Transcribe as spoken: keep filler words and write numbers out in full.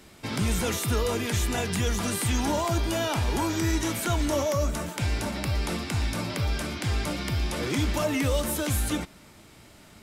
Ни за что лишь надежда сегодня увидится вновь, и польется степь.